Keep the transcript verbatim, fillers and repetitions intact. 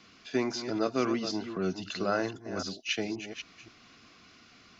Thinks another reason for the decline was a change